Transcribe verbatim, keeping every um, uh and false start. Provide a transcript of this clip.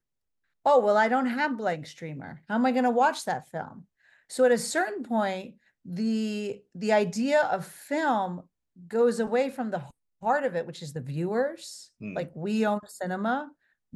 Oh, well, I don't have blank streamer. How am I going to watch that film? So at a certain point, the, the idea of film goes away from the heart of it, which is the viewers. Mm. Like we own cinema.